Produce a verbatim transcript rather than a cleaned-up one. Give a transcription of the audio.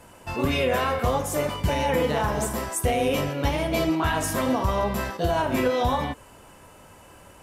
We're a concept paradise, staying many miles from home. Love you long.